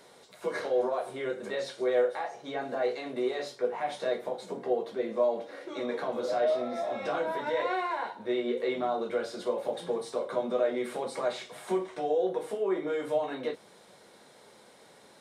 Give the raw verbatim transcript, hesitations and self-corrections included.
football right here at the desk. We're at Hyundai M D S, but hashtag Fox Football to be involved in the conversations. And don't forget the email address as well, foxsports.com.au forward slash football. Before we move on and get